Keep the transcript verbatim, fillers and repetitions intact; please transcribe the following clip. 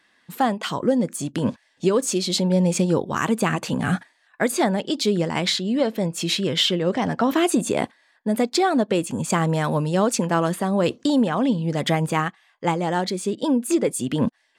泛讨论的疾病，尤其是身边那些有娃的家庭啊。而且呢，一直以来十一月份其实也是流感的高发季节。那在这样的背景下面，我们邀请到了三位疫苗领域的专家来聊聊这些应季的疾病，